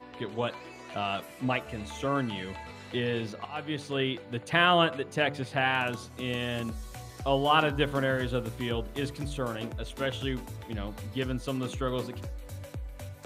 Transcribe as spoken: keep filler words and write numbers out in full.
what uh, might concern you is obviously the talent that Texas has in a lot of different areas of the field is concerning, especially, you know, given some of the struggles that